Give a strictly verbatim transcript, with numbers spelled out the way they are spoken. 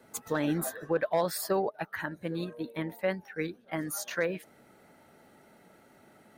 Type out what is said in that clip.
Planes would also accompany the infantry and strafe